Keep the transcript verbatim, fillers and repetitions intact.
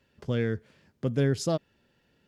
player, but there's some